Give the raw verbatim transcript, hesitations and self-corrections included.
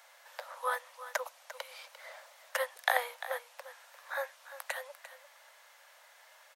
thuan tuk ti kan ei man man kan